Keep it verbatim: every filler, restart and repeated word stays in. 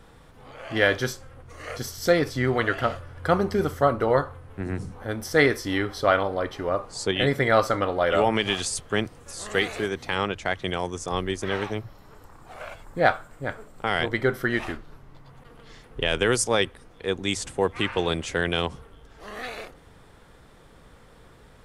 Yeah, just just say it's you when you're com coming through the front door, mm-hmm. and say it's you so I don't light you up. So you, anything else I'm gonna light you up. You want me to just sprint straight through the town, attracting all the zombies and everything? Yeah, yeah. All right. It'll be good for YouTube. Yeah, there was like at least four people in Cherno.